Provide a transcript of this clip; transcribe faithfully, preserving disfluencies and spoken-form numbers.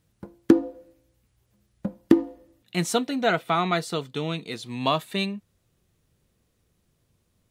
And something that I found myself doing is muffing